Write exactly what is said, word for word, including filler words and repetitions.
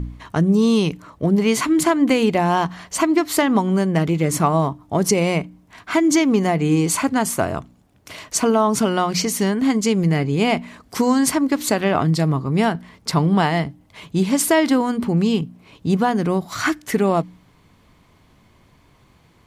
언니, 오늘이 삼삼데이라 삼겹살 먹는 날이라서 어제 한제 미나리 사놨어요. 설렁설렁 씻은 한제 미나리에 구운 삼겹살을 얹어 먹으면 정말 이 햇살 좋은 봄이 입안으로 확 들어와